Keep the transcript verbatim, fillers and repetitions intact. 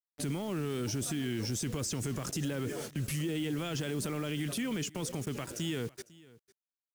Je, je sais, je sais pas si on fait partie de la, du plus vieil élevage à aller au salon de l'agriculture, mais je pense qu'on fait partie euh,